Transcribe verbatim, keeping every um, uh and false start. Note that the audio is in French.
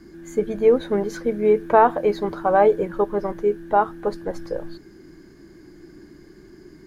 Ces vidéos sont distribuées par et son travail est représenté par Postmasters.